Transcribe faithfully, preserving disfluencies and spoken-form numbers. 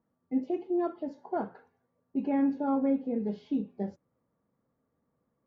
and taking up his crook, began to awaken the sheep that